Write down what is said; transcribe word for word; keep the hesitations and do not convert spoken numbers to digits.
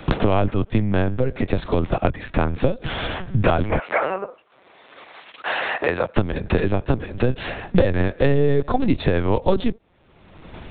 questo altro team member che ti ascolta a distanza dal Canada. Esattamente, esattamente. Bene, eh, come dicevo, oggi